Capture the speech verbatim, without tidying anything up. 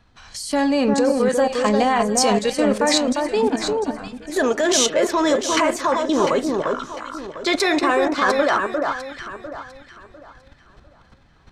轩丽，你这不是在谈恋爱，简直就是发神经病了！你怎么跟水聪那个开窍的一模一样？这正常人谈不了。